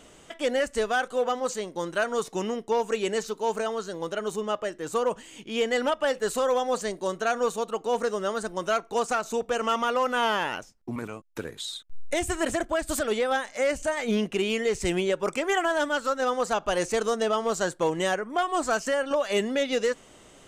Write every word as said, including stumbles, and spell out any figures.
Que en este barco vamos a encontrarnos con un cofre y en ese cofre vamos a encontrarnos un mapa del tesoro y en el mapa del tesoro vamos a encontrarnos otro cofre donde vamos a encontrar cosas super mamalonas. Número tres. Este tercer puesto se lo lleva esta increíble semilla, porque mira nada más dónde vamos a aparecer, dónde vamos a spawnear. Vamos a hacerlo en medio de